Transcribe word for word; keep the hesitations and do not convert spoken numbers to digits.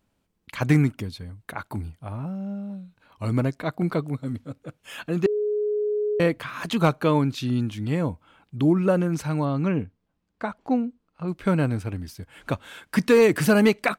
가득 느껴져요. 까꿍이. 아, 얼마나 까꿍까꿍하면. 아니, 근데 아주 가까운 지인 중에요. 놀라는 상황을 까꿍 하고 표현하는 사람이 있어요. 그러니까 그때 그 사람이 까,